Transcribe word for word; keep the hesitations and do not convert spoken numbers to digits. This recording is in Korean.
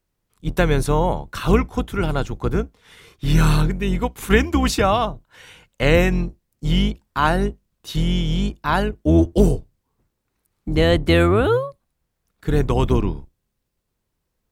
있다면서 가을 코트를 하나 줬거든? 이야, 근데 이거 브랜드 옷이야. 엔 이 알 디 이 알 오 오. 너더루? 그래, 너더루.